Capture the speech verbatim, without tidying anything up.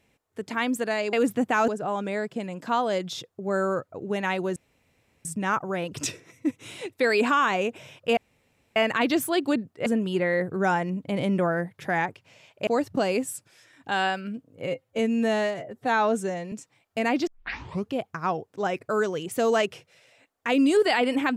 The times that I it was the thousand was All-American in college were when I was not ranked very high. And, and I just like would as a meter run an indoor track. Fourth place um, in the thousand. And I just took it out like early. So like I knew that I didn't have